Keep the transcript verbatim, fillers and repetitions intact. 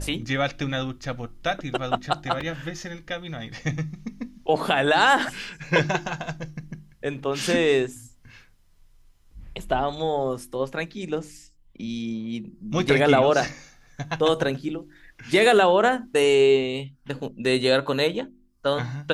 ¿Sí? Llevarte una ducha portátil para ducharte varias veces en el camino a ir. ¡Ojalá! Entonces, estábamos todos tranquilos y Muy llega tranquilos. la hora, todo tranquilo. Llega la hora de, de, de llegar con ella. Todo,